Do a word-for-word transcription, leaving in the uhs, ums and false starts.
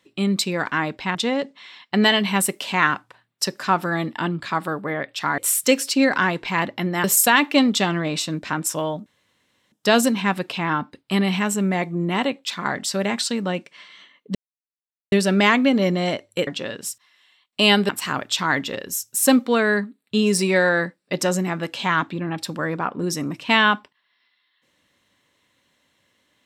into your eye patch, and then it has a cap to cover and uncover where it charts. It sticks to your iPad, and then the second generation pencil doesn't have a cap, and it has a magnetic charge. So it actually, like, there's a magnet in it, it charges. And that's how it charges. Simpler, easier. It doesn't have the cap. You don't have to worry about losing the cap.